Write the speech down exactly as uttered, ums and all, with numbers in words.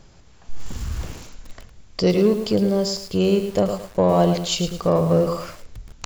трюки на скейтах пальчиковых